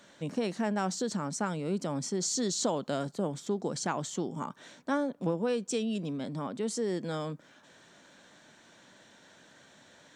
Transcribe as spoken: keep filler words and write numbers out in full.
你可以看到市场上有一种是市售的这种蔬果酵素哈，那我会建议你们哈，就是呢